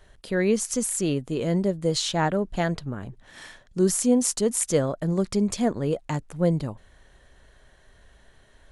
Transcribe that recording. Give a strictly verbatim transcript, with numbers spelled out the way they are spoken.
Curious to see the end of this shadow pantomime, Lucien stood still and looked intently at the window.